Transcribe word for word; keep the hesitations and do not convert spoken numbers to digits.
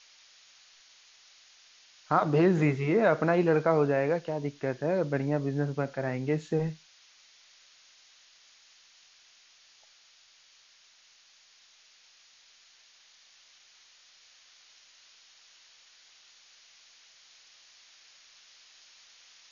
हाँ भेज दीजिए, अपना ही लड़का हो जाएगा, क्या दिक्कत है, बढ़िया बिजनेस कराएंगे इससे।